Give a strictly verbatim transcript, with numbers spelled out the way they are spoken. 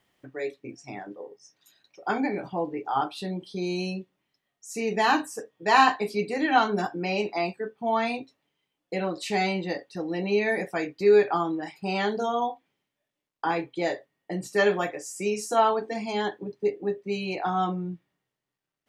to break these handles. So I'm going to hold the Option key. See, that's that. If you did it on the main anchor point, it'll change it to linear. If I do it on the handle, I get, instead of like a seesaw with the hand with the with the um